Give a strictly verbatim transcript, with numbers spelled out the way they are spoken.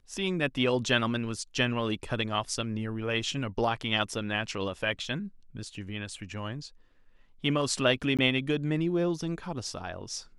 Seeing that the old gentleman was generally cutting off some near relation or blocking out some natural affection, Mister Venus rejoins, he most likely made a good many wills and codicils,